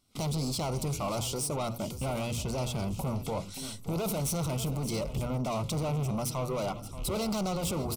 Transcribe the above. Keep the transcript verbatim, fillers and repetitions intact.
但是一下子就少了十四万粉，让人实在是很困惑。有的粉丝很是不解，评论道：这叫是什么操作呀？昨天看到的是五